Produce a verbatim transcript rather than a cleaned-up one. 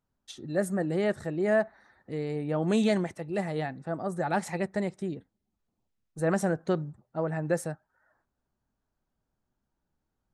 اللازمه اللي هي تخليها آه، يوميا محتاج لها، يعني فاهم قصدي، على عكس حاجات تانية كتير زي مثلا الطب او الهندسه.